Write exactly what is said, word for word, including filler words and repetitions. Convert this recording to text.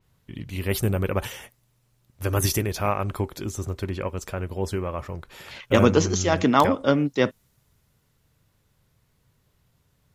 die rechnen damit, aber wenn man sich den Etat anguckt, ist das natürlich auch jetzt keine große Überraschung. Ja, ähm, aber das ist ja genau ja. Ähm, der